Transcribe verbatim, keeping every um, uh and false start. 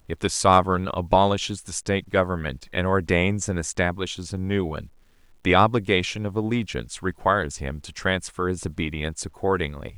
If the sovereign abolishes the state government and ordains and establishes a new one, the obligation of allegiance requires him to transfer his obedience accordingly.